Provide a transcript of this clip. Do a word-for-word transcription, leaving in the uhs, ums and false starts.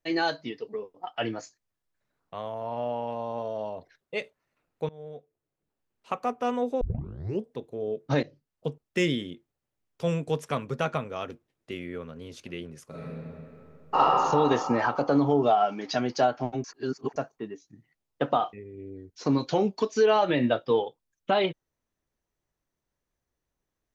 いなっていうところがあります。ああ、え、この博多の方、もっとこう、はい。こってり、豚骨感、豚感があるっていうような認識でいいんですかね。そうですね。博多の方がめちゃめちゃ豚骨臭くてですね。やっぱ、えー、その豚骨ラーメンだと、臭い